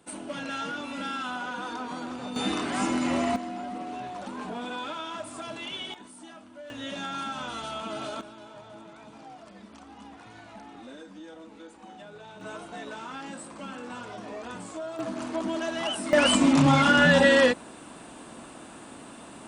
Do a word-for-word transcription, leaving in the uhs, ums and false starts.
para salirse a pelear. Le dieron tres puñaladas de la espalda al corazón, como le decía su madre.